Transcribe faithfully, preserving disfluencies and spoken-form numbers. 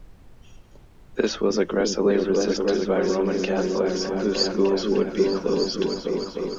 This was aggressively resisted by Roman Catholics, whose schools would be closed.